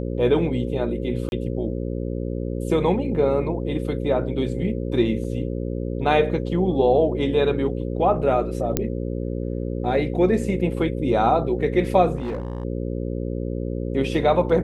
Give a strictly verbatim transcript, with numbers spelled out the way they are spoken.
Era um item ali que ele foi, tipo... Se eu não me engano, ele foi criado em dois mil e treze, na época que o LoL, ele era meio que quadrado, sabe? Aí, quando esse item foi criado, o que é que ele fazia? Eu chegava perto